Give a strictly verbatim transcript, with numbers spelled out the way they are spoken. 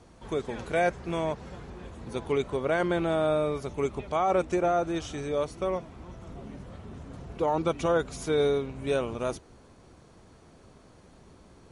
Ko je konkretno, za koliko vremena, za koliko para ti radiš i ostalo, onda čovjek se, jel, raspravlja.